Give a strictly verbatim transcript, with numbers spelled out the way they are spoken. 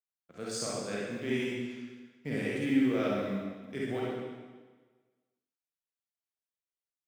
Other side, they can be, you know, if you, um, if what